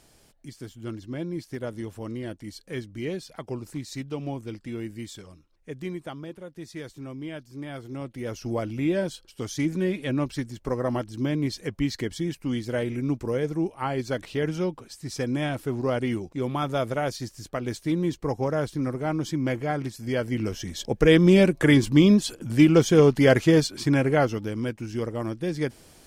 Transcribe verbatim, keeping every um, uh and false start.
Είστε συντονισμένοι στη ραδιοφωνία της ες μπι ες, ακολουθεί σύντομο δελτίο ειδήσεων. Εντείνει τα μέτρα της η αστυνομία της Νέας Νότιας Ουαλίας στο Σίδνεϊ εν ώψη της προγραμματισμένης επίσκεψης του Ισραηλινού Προέδρου Άιζακ Χέρτζοκ στις εννέα Φεβρουαρίου. Η ομάδα δράσης της Παλαιστίνης προχωρά στην οργάνωση μεγάλης διαδήλωσης. Ο Πρέμιερ Κρίς Μίνς δήλωσε ότι οι αρχές συνεργάζονται με τους διοργανωτές για